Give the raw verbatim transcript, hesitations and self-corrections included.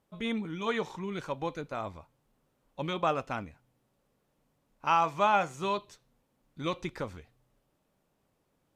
רבים לא יוכלו לכבות את האהבה. אומר בעל התניא, האהבה הזאת לא תיכבה.